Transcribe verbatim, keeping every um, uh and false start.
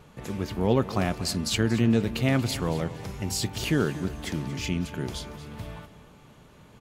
with roller clamp was inserted into the canvas roller and secured with two machine screws.